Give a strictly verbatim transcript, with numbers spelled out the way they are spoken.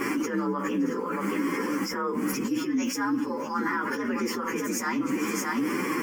you're not locking the door. So to give you an example on how clever this lock is designed, is designed